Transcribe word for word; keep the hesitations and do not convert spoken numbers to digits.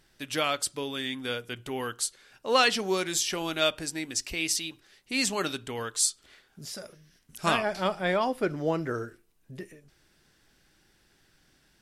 the jocks bullying the, the dorks. Elijah Wood is showing up. His name is Casey. He's one of the dorks. So huh. I, I, I often wonder,